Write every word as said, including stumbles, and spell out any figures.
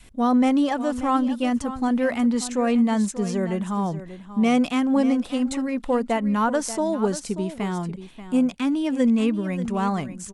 While many of the throng began to plunder and destroy Nun's deserted home, men and women came to report that not a soul was to be found in any of the neighboring dwellings.